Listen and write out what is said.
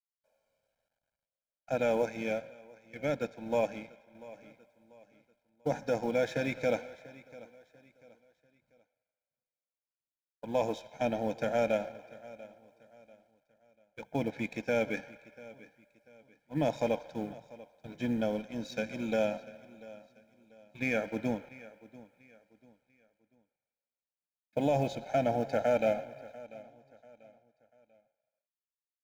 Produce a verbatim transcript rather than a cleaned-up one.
ألا وهي عبادة الله وحده لا شريك له. الله سبحانه وتعالى يقول في كتابه: وما خلقت الجن والإنس إلا ليعبدون. فالله سبحانه وتعالى